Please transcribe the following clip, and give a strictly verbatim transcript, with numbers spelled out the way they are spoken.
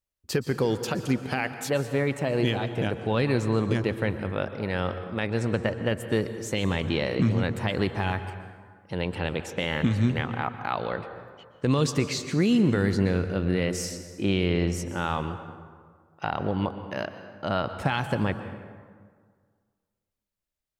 typical tightly packed. That was very tightly yeah, packed and yeah. deployed. It was a little bit yeah. different of a, you know, mechanism, but that, that's the same idea. Mm-hmm. You want to tightly pack and then kind of expand, mm-hmm. you know, out, outward. The most extreme version of, of this is um, uh, well, uh, a path that my